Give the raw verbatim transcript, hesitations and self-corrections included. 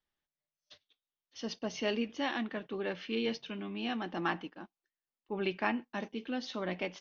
S'especialitza en cartografia i astronomia matemàtica, publicant articles sobre aquests temes.